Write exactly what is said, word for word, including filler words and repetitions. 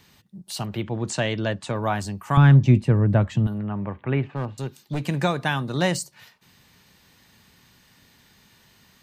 Some people would say it led to a rise in crime due to a reduction in the number of police officers. We can go down the list.